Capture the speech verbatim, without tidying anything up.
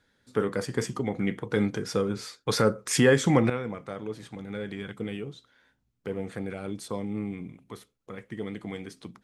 pero casi casi como omnipotentes, ¿sabes? O sea, sí hay su manera de matarlos y su manera de lidiar con ellos, pero en general son pues prácticamente como indestructibles.